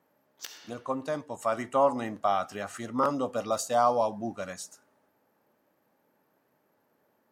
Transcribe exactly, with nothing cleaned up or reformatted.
Nel contempo fa ritorno in patria firmando per la Steaua Bucarest.